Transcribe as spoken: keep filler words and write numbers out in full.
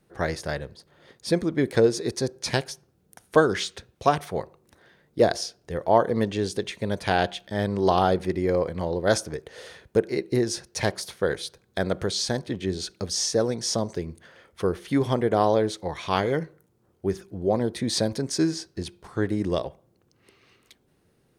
priced items, simply because it's a text-first platform. Yes, there are images that you can attach and live video and all the rest of it, but it is text first. And the percentages of selling something for a few hundred dollars or higher with one or two sentences is pretty low.